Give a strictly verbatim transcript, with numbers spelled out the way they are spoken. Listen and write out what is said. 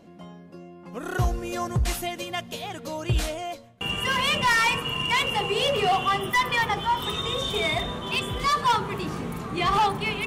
Romeo नु किसे दी ना care गोरीए। So hey guys, that's a video on Sunday on a competition. It's no competition. Yeah, okay.